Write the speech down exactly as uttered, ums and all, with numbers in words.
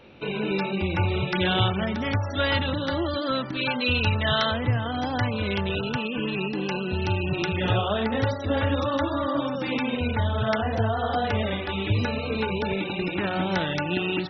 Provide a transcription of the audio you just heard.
ജ്ഞാനസ്വരൂപിണി Narayani ജ്ഞാനസ്വരൂപിണി Narayani